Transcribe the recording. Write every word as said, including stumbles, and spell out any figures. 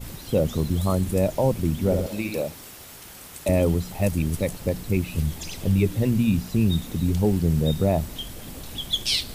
circled behind their oddly dressed leader. Air was heavy with expectation, and the attendees seemed to be holding their breath.